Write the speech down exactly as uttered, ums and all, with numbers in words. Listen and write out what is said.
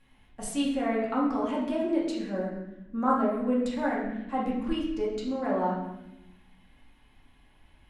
A seafaring uncle had given it to her mother, who in turn had bequeathed it to Marilla.